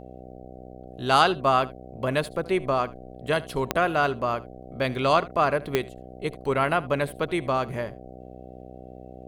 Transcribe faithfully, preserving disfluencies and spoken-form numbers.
ਲਾਲ ਬਾਗ ਬਨਸਪਤੀ ਬਾਗ ਜਾਂ ਛੋਟਾ ਲਾਲ ਬਾਗ ਬੰਗਲੌਰ, ਭਾਰਤ ਵਿੱਚ ਇੱਕ ਪੁਰਾਣਾ ਬਨਸਪਤੀ ਬਾਗ ਹੈ।